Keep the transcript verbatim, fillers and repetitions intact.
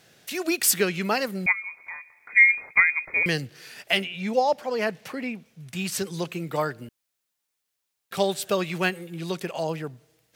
A few weeks ago, you might have and, and you all probably had pretty decent looking gardens. Cold spell, you went and you looked at all your